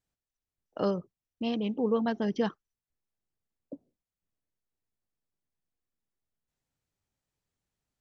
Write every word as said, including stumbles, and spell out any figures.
Ừ, nghe đến Phù Luông bao giờ chưa?